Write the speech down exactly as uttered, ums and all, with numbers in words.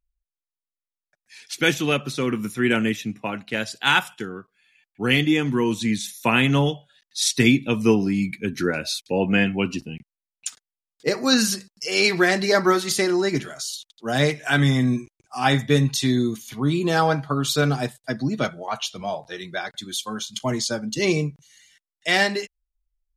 Special episode of the Three Down Nation podcast after Randy Ambrosie's final State of the League address. Baldman, what did you think? It was a Randy Ambrosie State of the League address, right? I mean, I've been to three now in person. I, I believe I've watched them all dating back to his first in twenty seventeen. And